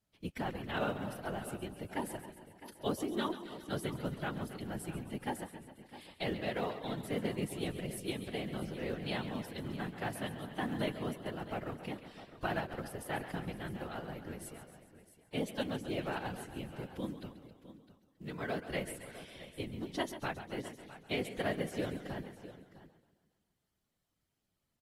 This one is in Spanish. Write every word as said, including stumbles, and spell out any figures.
y caminábamos a la siguiente casa. O si no, nos encontramos en la siguiente casa. El mero once de diciembre siempre nos reuníamos en una casa no tan lejos de la parroquia para procesar caminando a la iglesia. Esto nos lleva al siguiente punto. Número tres. En muchas partes es tradición